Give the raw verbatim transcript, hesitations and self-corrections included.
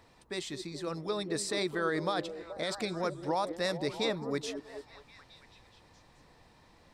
Suspicious. He's unwilling to say very much, asking what brought them to him, which